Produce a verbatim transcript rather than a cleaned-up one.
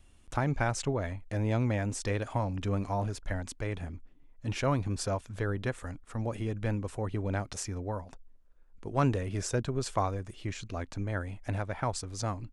Time passed away, and the young man stayed at home doing all his parents bade him, and showing himself very different from what he had been before he went out to see the world. But one day he said to his father that he should like to marry and have a house of his own.